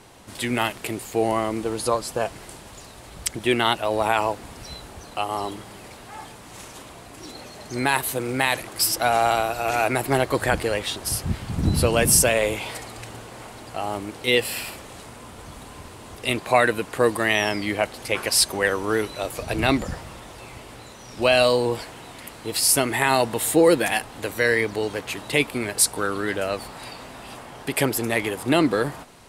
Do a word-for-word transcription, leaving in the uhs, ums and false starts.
do not conform, the results that do not allow um, mathematics, uh, mathematical calculations. So let's say um, if in part of the program you have to take a square root of a number. Well, if somehow before that the variable that you're taking that square root of becomes a negative number,